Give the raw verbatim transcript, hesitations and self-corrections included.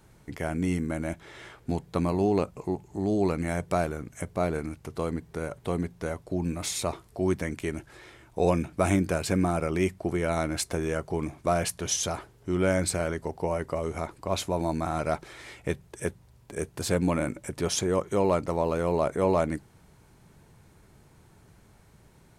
ikään niin mene, mutta mä luulen, luulen ja epäilen, epäilen että toimittaja, toimittajakunnassa kuitenkin on vähintään se määrä liikkuvia äänestäjiä kuin väestössä yleensä, eli koko aika yhä kasvava määrä, et, et, että semmoinen, että jos se jo, jollain tavalla jollain, jollain niin